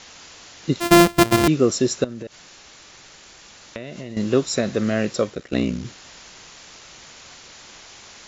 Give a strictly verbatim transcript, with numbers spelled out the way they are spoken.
It's a legal system that and it looks at the merits of the claim.